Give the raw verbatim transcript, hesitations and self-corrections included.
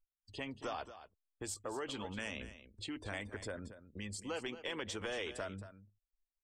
King Tut. His original name, Tutankhaten, means living image of Aten.